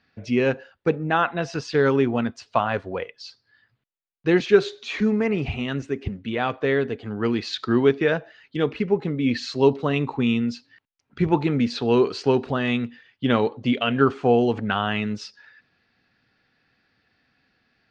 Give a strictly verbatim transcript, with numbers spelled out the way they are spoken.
idea, but not necessarily when it's five ways. There's just too many hands that can be out there that can really screw with you. You know, people can be slow playing queens. People can be slow, slow playing, you know, the underfull of nines.